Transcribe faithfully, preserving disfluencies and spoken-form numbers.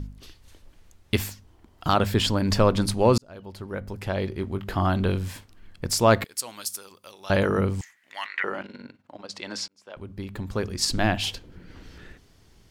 if artificial intelligence was able to replicate, it would kind of, it's like, it's almost a, a layer of wonder and almost innocence that would be completely smashed.